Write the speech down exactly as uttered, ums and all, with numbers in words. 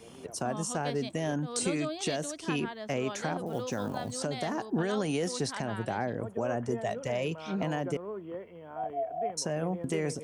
So I decided then to just keep a travel journal. So that really is just kind of a diary of what I did that day, and I did. So there's